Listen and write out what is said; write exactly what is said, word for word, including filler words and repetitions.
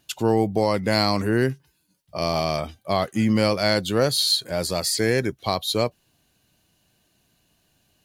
scroll bar down here. Uh, our email address, as I said, it pops up